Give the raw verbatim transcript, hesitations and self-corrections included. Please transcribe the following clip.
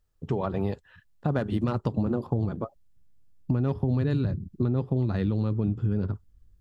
จั่วอะไรเงี้ยถ้าแบบหิมะตกมันก็คงแบบว่ามันก็คงไม่ได้แหละมันก็คงไหลลงมาบนพื้นนะครับ